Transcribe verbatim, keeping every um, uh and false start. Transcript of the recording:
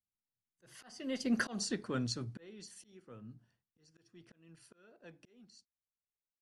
The fascinating consequence of Bayes' theorem is that we can infer against.